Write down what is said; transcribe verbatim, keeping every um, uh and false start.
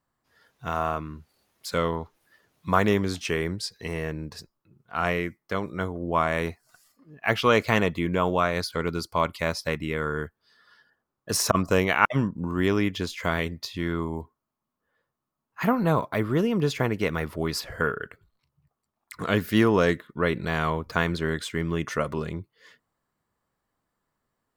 Um, so my name is James, and I don't know why. Actually, I kind of do know why I started this podcast idea or something. I'm really just trying to, I don't know. I really am just trying to get my voice heard. I feel like right now times are extremely troubling.